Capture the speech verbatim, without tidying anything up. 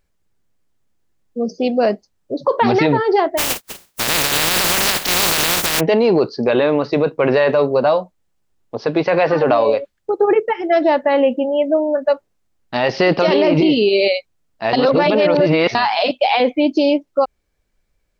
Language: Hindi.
मुसीबत, उसको पहना मुसीबत, कहाँ जाता है? पहनते नहीं कुछ, गले में मुसीबत पड़ जाए तो बताओ, उससे पीछा कैसे अरे छुड़ाओगे? उसको थोड़ी पहना जाता है, लेकिन ये तो मतलब ऐसे कुछ थोड़ी अलग इजी, ही है। ऐसे हेलो थोड़ी भाई बने रोटी रेणुका, एक ऐसी चीज को